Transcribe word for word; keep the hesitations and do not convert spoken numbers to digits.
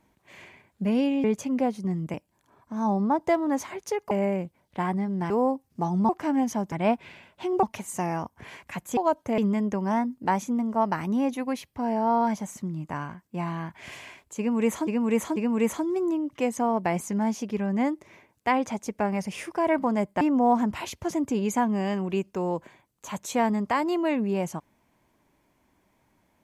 매일 챙겨주는데 아 엄마 때문에 살찔 거래 라는 말도 먹먹하면서도 말에 행복했어요. 같이 곁에 있는 동안 맛있는 거 많이 해주고 싶어요 하셨습니다. 야, 지금 우리 선, 지금 우리 선, 지금 우리 선미님께서 말씀하시기로는 딸 자취방에서 휴가를 보냈다. 뭐 한 팔십 퍼센트 이상은 우리 또 자취하는 따님을 위해서